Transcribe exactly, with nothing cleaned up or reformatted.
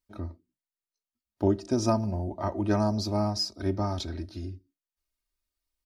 Pojďte za mnou a udělám z vás rybáře lidí.